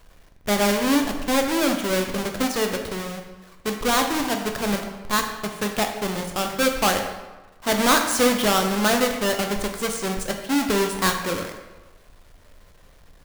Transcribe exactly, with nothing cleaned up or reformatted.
that Irene apparently enjoyed in the conservatory would gladly have become an act of forgetfulness on her part, had not Sir John reminded her of its existence a few days afterward.